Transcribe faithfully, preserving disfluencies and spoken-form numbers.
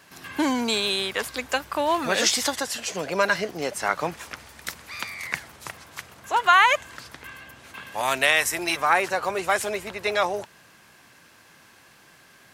Nee, das klingt doch komisch. Aber du stehst auf der Zündschnur. Geh mal nach hinten jetzt, ja, komm. So weit? Oh, ne, sind nicht weiter. Komm, ich weiß doch nicht, wie die Dinger hoch...